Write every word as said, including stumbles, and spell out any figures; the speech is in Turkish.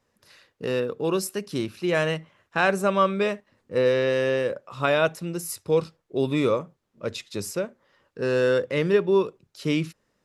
Ee, orası da keyifli. Yani her zaman bir e, hayatımda spor oluyor açıkçası. Ee, Emre, bu keyif